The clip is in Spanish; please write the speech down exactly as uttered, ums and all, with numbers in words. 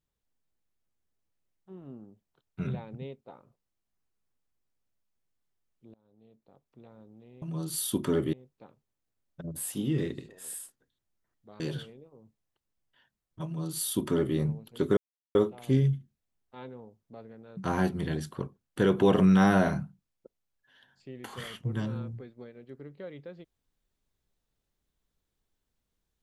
Mm, Mm, planeta, planeta, planeta, Vamos súper bien. planeta. Así Eso. es. A Va ver, bueno. vamos súper bien. Vamos Yo creo, creo empatados. que... Ah, no, vas ganando. Ay, mira el score. Pero por nada. Sí, literal, Por por nada. nada. Pues bueno, yo creo que ahorita sí.